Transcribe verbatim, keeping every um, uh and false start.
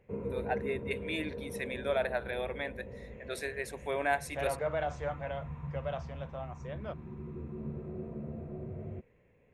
diez mil, quince mil dólares alrededormente. Entonces eso fue una situación... ¿Pero qué operación, pero, qué operación le estaban haciendo?